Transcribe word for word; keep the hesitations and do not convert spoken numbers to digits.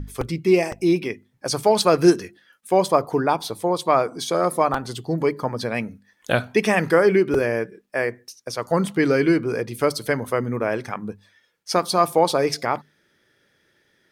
Fordi det er ikke, altså forsvaret ved det. Forsvaret kollapser, forsvaret sørger for, at Antetokounmpo ikke kommer til ringen. Ja. Det kan han gøre i løbet af, af altså grundspiller i løbet af de første femogfyrre minutter af alle kampe. Så, så er forsvaret ikke skarpt.